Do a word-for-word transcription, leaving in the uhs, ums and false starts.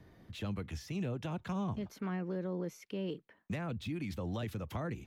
Chumba Casino dot com. It's my little escape. Now Judy's the life of the party.